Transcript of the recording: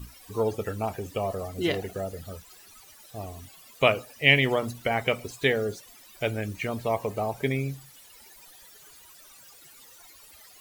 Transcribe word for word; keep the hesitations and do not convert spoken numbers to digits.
girls that are not his daughter on his yeah. way to grabbing her. Um, but Annie runs back up the stairs and then jumps off a balcony.